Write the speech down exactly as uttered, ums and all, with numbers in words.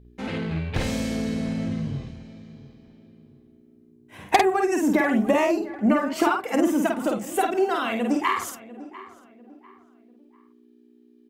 Hey everybody, this is Gary Vaynerchuk, and this is episode seventy-nine of the Ask